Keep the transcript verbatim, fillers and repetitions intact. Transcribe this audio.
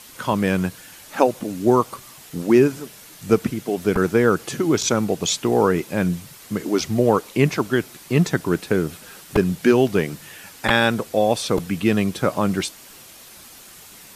come in, help work with the people that are there to assemble the story, and it was more integrat- integrative than building, and also beginning to understand